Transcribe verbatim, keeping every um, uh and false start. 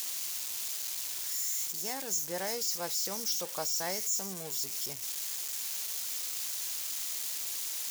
Я разбираюсь во всем, что касается музыки.